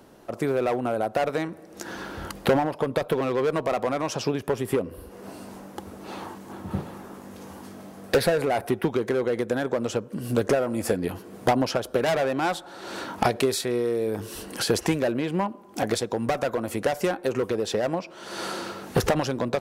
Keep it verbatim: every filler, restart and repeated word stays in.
A partir de la una de la tarde tomamos contacto con el Gobierno para ponernos a su disposición. Esa es la actitud que creo que hay que tener cuando se declara un incendio. Vamos a esperar además a que se, se extinga el mismo, a que se combata con eficacia, es lo que deseamos. Estamos en contacto